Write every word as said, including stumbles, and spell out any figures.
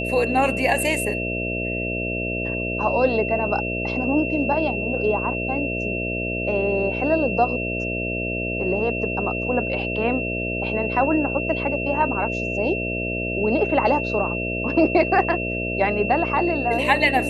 فوق النار دي اساسا. هقول لك انا بقى، احنا ممكن بقى يعملوا ايه، عارفه انت؟ إيه، حلل الضغط اللي هي بتبقى مقفوله باحكام، احنا نحاول نحط الحاجه فيها معرفش ازاي ونقفل عليها بسرعه. يعني ده الحل اللي هي الحل نفسه